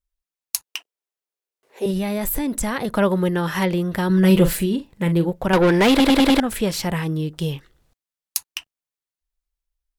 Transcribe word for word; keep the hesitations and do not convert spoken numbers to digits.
Yaya Center ikoragwo mwena wa Hurlingham, Nairobi, na nĩ gũkoragwo na biacara nyingĩ.